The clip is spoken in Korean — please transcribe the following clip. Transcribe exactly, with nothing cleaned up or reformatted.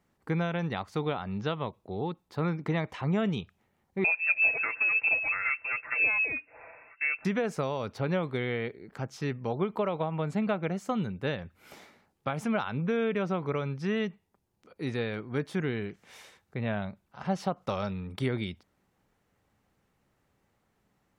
그날은 약속을 안 잡았고 저는 그냥 당연히 집에서 저녁을 같이 먹을 거라고 한번 생각을 했었는데 말씀을 안 드려서 그런지 이제 외출을 그냥 하셨던 기억이 있죠.